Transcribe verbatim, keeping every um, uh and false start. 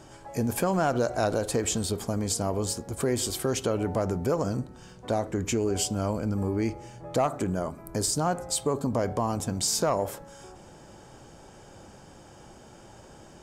In the film ad adaptations of Fleming's novels, the phrase is first uttered by the villain, Doctor Julius No, in the movie Doctor No. It's not spoken by Bond himself,